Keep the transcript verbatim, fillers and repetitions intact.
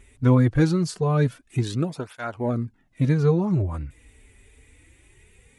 Though a peasant's life is not a fat one, it is a long one.